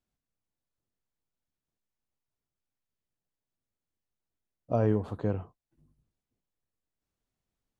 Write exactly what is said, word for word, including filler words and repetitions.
ايوه فاكرها.